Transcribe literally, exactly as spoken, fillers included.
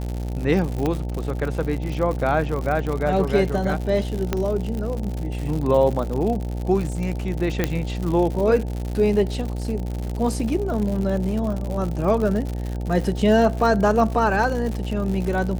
nervoso, pô. Só quero saber de jogar, jogar, jogar, é jogar, o que? Jogar. Tá na peste do LoL de novo, bicho. No LoL, mano. Ô, coisinha que deixa a gente louco. Oi, tu ainda tinha conseguido... Conseguido não, não é nem uma, uma droga, né? Mas tu tinha dado uma parada, né? Tu tinha migrado